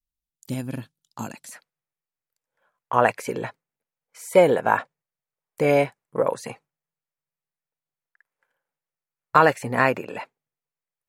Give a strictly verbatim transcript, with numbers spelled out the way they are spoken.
Devr Alex. Aleksille. Selvä. T. Rosie. Aleksin äidille.